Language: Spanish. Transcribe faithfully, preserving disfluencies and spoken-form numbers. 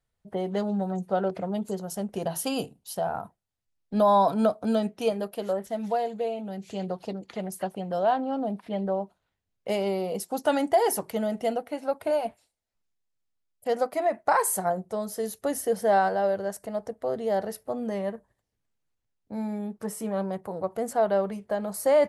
de, de un momento al otro me empiezo a sentir así. O sea, no, no, no entiendo qué lo desenvuelve, no entiendo qué, qué me está haciendo daño, no entiendo, eh, es justamente eso, que no entiendo qué es lo que, qué es lo que me pasa. Entonces, pues, o sea, la verdad es que no te podría responder. Mm, pues si me, me pongo a pensar ahorita, no sé,